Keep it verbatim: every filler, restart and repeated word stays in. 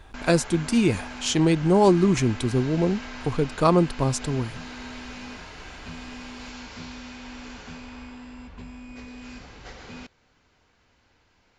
As to Dia, she made no allusion to the woman who had come and passed away.